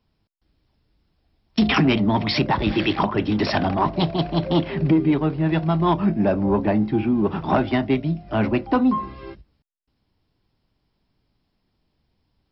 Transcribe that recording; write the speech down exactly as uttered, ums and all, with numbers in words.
Qui cruellement vous séparez bébé crocodile de sa maman. Bébé revient vers maman, l'amour gagne toujours. Reviens bébé, un jouet de Tommy.